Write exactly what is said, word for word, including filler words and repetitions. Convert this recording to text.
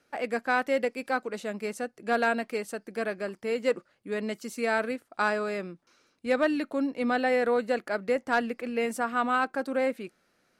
Egaa kaatee daqiiqaa kudha shan keessatti galaana keessatti garagaltee jedhu U N H C R f I O M. Yaballi kun imala yeroo jalqabdeetti haalli qilleensaa hamaa akka turee fi